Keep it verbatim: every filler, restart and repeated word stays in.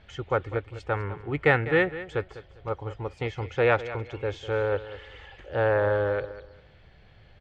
przykład w jakieś tam weekendy przed jakąś mocniejszą przejażdżką, czy też e, e,